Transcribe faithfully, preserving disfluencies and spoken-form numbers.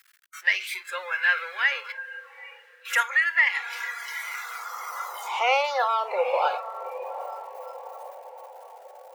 makes you go another way. Don't do that. Hang on to what?